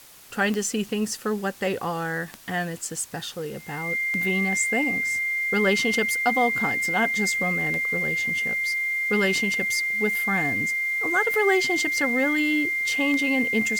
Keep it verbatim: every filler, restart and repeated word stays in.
trying to see things for what they are, and it's especially about Venus things. Relationships of all kinds, not just romantic relationships. Relationships with friends. A lot of relationships are really changing and interesting.